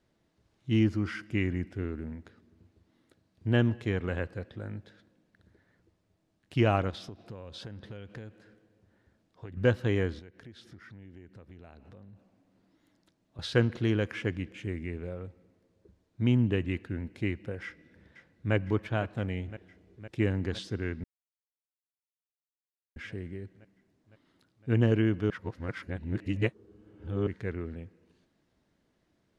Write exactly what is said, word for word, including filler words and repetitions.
Jézus kéri tőlünk, nem kér lehetetlent. Kiárasztotta a szent lelket, hogy befejezze Krisztus művét a világban. A Szentlélek segítségével mindegyikünk képes megbocsátani, kiengesztelődni ségét. Önerőből sokat kerülni.